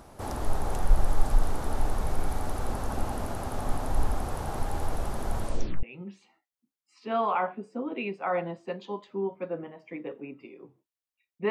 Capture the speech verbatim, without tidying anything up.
Still, our facilities are an essential tool for the ministry that we do.